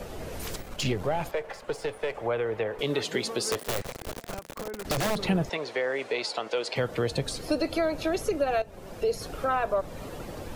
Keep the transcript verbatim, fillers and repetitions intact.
geographic specific, whether they're industry specific. So those kind of things vary based on those characteristics. So the characteristics that I describe are